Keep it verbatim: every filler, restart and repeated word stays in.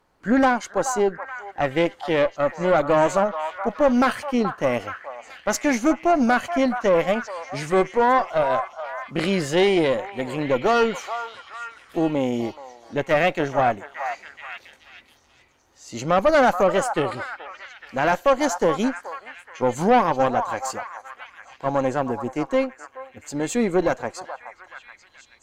plus large possible avec euh, un pneu à gazon pour pas marquer le terrain. Parce que je veux pas marquer le terrain, je veux pas euh, briser euh, le green de golf ou mes, le terrain que je vais aller. Si je m'en vais dans la foresterie, dans la foresterie, je vais vouloir avoir de la traction. Je prends mon exemple de V T T, le petit monsieur, il veut de la traction.